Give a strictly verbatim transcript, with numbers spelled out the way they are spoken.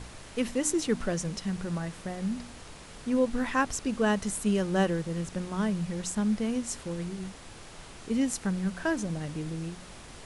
If this is your present temper, my friend, you will perhaps be glad to see a letter that has been lying here some days for you. It is from your cousin, I believe.